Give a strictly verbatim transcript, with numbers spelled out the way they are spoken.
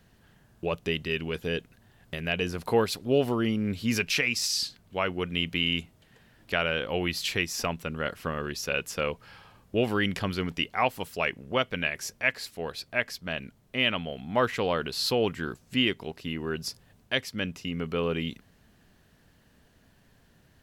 what they did with it. And that is, of course, Wolverine. He's a chase. Why wouldn't he be? Gotta always chase something from every set. So Wolverine comes in with the Alpha Flight, Weapon X, X-Force, X-Men, Animal, Martial Artist, Soldier, Vehicle keywords, X-Men team ability.